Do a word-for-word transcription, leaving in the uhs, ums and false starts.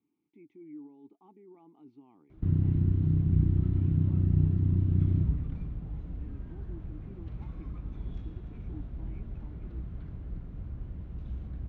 fifty-two-year-old Abiram Azari.